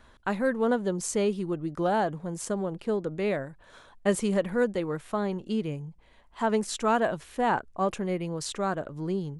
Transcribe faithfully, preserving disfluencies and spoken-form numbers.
I heard one of them say he would be glad when someone killed a bear, as he had heard they were fine eating, having strata of fat alternating with strata of lean.